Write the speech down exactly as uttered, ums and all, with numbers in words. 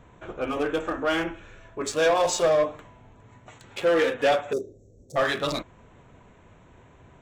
another different brand, which they also carry a depth that Target doesn't.